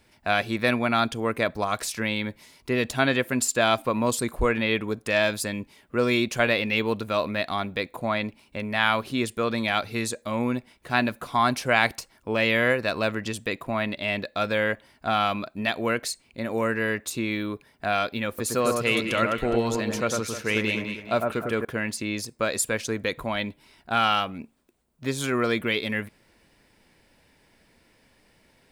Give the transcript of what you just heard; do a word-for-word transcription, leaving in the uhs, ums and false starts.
Uh, he then went on to work at Blockstream, did a ton of different stuff, but mostly coordinated with devs and really tried to enable development on Bitcoin. And now he is building out his own kind of contract layer that leverages Bitcoin and other um, networks in order to uh, you know facilitate dark pools and trustless trading of cryptocurrencies, but especially Bitcoin. Um, this is a really great interview.